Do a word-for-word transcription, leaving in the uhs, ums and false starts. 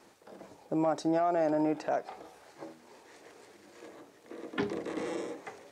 the Montagnana and a New Tech.